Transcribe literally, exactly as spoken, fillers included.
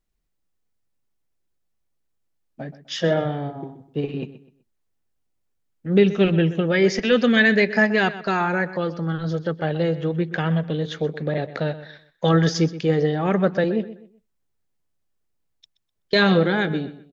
अच्छा भी, बिल्कुल बिल्कुल भाई, इसलिए तो मैंने देखा कि आपका आ रहा है कॉल, तो मैंने सोचा पहले जो भी काम है पहले छोड़ के भाई आपका कॉल रिसीव किया जाए। और बताइए क्या हो रहा है अभी।